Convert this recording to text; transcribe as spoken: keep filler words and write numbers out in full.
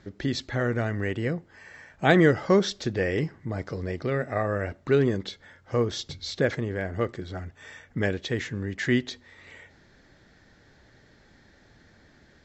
of Peace Paradigm Radio. I'm your host today, Michael Nagler. Our brilliant host, Stephanie Van Hook, is on meditation retreat.